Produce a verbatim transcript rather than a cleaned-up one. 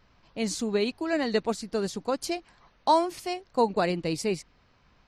en su vehículo, en el depósito de su coche, once con cuarenta y seis.